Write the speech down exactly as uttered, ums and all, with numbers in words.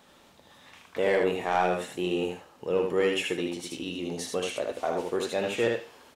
There we have the little bridge for the E T T E getting smushed by the five oh first gunship.